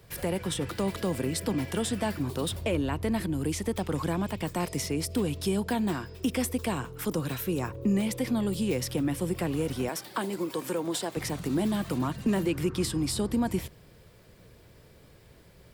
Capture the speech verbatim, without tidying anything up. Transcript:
Δευτέρα είκοσι οκτώ Οκτώβρη στο Μετρό Συντάγματος, ελάτε να γνωρίσετε τα προγράμματα κατάρτισης του ΕΚΕΟ Κανά. Εικαστικά, φωτογραφία, νέες τεχνολογίες και μέθοδοι καλλιέργειας ανοίγουν το δρόμο σε απεξαρτημένα άτομα να διεκδικήσουν ισότιμα τη